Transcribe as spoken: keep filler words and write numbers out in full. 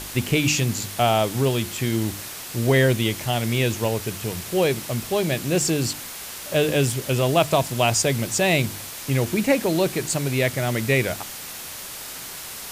indications uh, really to where the economy is relative to employ, employment. And this is, as, as I left off the last segment saying, you know, if we take a look at some of the economic data,